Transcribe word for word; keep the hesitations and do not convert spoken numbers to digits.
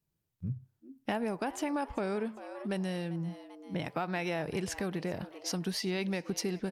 Mm. Ja, jeg har jo godt tænkt mig at prøve det, men, øh, men jeg kan godt mærke, at jeg elsker jo det der, som du siger, ikke med at kunne tilbe-